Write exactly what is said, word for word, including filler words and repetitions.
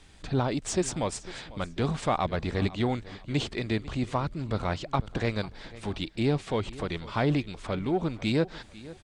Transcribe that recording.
Laizismus. Man dürfe aber die Religion nicht in den privaten Bereich abdrängen, wo die Ehrfurcht vor dem Heiligen verloren gehe,